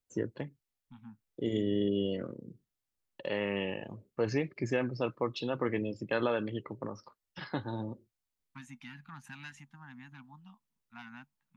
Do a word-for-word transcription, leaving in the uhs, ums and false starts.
siete. Ujú. Y eh, pues sí, quisiera empezar por China porque ni siquiera la de México conozco. Pues si quieres conocer las siete maravillas del mundo, la verdad,